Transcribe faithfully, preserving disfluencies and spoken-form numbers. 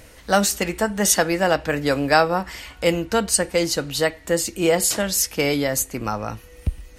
L'austeritat de sa vida la perllongava en tots aquells objectes i éssers que ella estimava.